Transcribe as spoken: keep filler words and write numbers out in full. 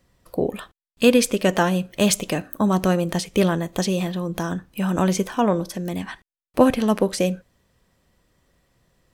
kuulla. Edistikö tai estikö oma toimintasi tilannetta siihen suuntaan, johon olisit halunnut sen menevän? Pohdi lopuksi,